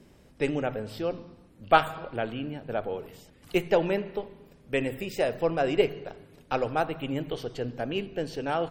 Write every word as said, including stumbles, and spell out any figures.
tengo una pensión bajo la línea de la pobreza. Este aumento beneficia de forma directa a los más de quinientos ochenta mil pensionados